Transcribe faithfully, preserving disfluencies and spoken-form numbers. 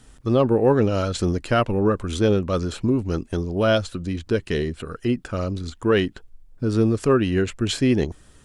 The number organized and the capital represented by this movement in the last of these decades are eight times as great as in the thirty years preceding.